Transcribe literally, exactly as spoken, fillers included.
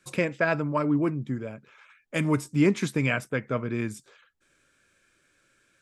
can't fathom why we wouldn't do that. And what's the interesting aspect of it is